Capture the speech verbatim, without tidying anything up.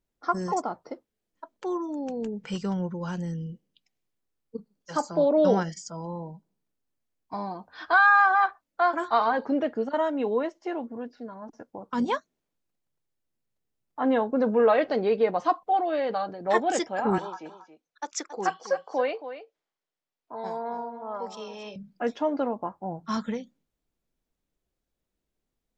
그 하코다테? 삿포로 배경으로 하는 였어. 삿포로. 영화였어. 어. 아, 아, 아, 알아? 아, 아, 근데 그 사람이 오에스티로 부르진 않았을 것 같은데. 아니야? 아니요, 근데 몰라. 일단 얘기해봐. 삿포로의 나는 러브레터야? 하츠코이. 아니지. 하츠코이. 하츠코이? 어, 어, 거기에. 아니, 처음 들어봐. 어. 아, 그래?